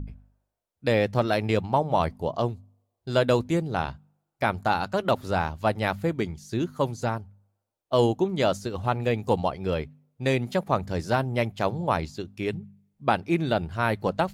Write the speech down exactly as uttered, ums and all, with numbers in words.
Để thuật lại niềm mong mỏi của ông, lời đầu tiên là cảm tạ các độc giả và nhà phê bình xứ không gian. Âu cũng nhờ sự hoan nghênh của mọi người nên trong khoảng thời gian nhanh chóng ngoài dự kiến, bản in lần hai của tác